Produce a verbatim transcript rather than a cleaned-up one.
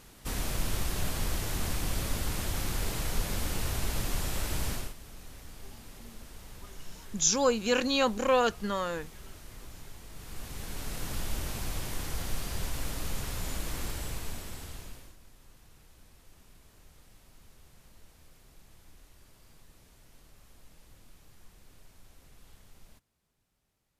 Джой, верни обратно.